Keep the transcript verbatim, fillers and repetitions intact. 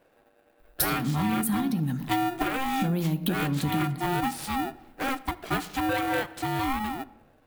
Molly is hiding them. Maria giggled again.